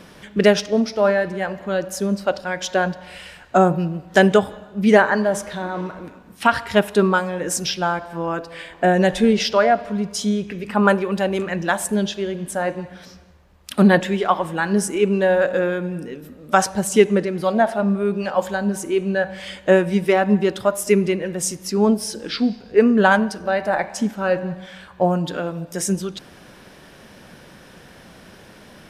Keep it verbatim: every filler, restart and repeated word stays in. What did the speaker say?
mit der Stromsteuer, die ja im Koalitionsvertrag stand, ähm, dann doch wieder anders kam. Fachkräftemangel ist ein Schlagwort. Äh, natürlich Steuerpolitik, wie kann man die Unternehmen entlasten in schwierigen Zeiten? Und natürlich auch auf Landesebene, ähm, was passiert mit dem Sondervermögen auf Landesebene? Äh, wie werden wir trotzdem den Investitionsschub im Land weiter aktiv halten? Und ähm, das sind so